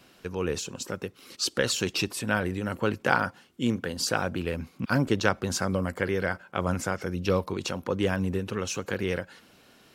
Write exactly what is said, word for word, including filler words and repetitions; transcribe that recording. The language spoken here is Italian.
Le volée sono state spesso eccezionali, di una qualità impensabile, anche già pensando a una carriera avanzata di Djokovic, a un po' di anni dentro la sua carriera.